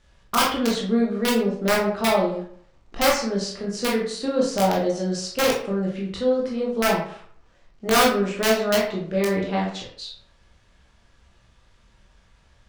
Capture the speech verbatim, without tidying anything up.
Optimists grew green with melancholy. Pessimists considered suicide as an escape from the futility of life. Neighbors resurrected buried hatchets.